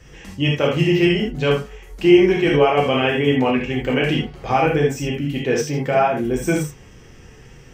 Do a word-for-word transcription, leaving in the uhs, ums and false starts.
ये तभी दिखेगी जब केंद्र के द्वारा बनाई गई मॉनिटरिंग कमेटी भारत एनसीएपी की टेस्टिंग का एनालिसिस